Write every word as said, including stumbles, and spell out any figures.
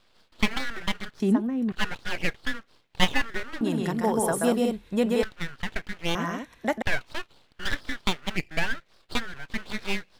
chín. Sáng nay nhìn cán bộ giáo viên, nhân viên đã đắc